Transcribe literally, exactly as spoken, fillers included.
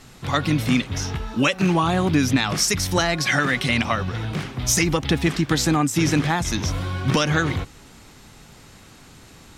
Park in Phoenix. Wet n Wild is now Six Flags Hurricane Harbor. Save up to fifty percent on season passes, but hurry.